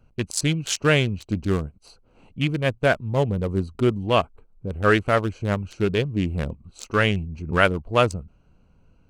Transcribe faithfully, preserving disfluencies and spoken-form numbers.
It seemed strange to Durrance, even at that moment of his good luck, that Harry Faversham should envy him, strange and rather pleasant.